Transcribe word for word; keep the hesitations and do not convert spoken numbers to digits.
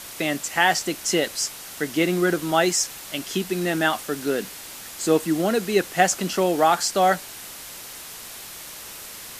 fantastic tips for getting rid of mice and keeping them out for good. So if you want to be a pest control rock star,